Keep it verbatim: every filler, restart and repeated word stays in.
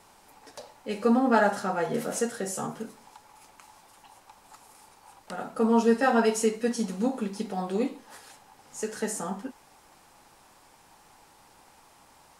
Et comment on va la travailler? Ben, c'est très simple. Voilà. Comment je vais faire avec ces petites boucles qui pendouillent? C'est très simple.